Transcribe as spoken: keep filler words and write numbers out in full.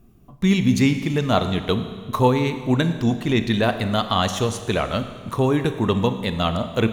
Appeal വിജയിക്കില്ലെന്നറിഞ്ഞിട്ടും ഖോയെ ഉടൻ തൂക്കിലേറ്റില്ല എന്ന ആശ്വാസത്തിലാണ് ഖോയുടെ കുടുംബം എന്നാണ് റിപ്പോർട്ട്.